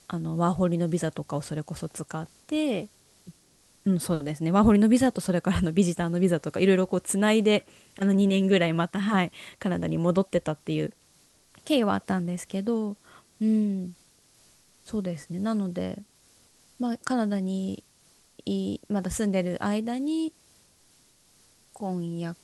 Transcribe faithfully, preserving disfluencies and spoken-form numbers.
あのワーホリのビザとかをそれこそ使って、うん、そうですね、ワーホリのビザとそれからのビジターのビザとかいろいろこうつないで、あのにねんぐらいまた、はい、カナダに戻ってたっていう経緯はあったんですけど、うん、そうですね。なので、まあ、カナダにいまだ住んでる間に婚約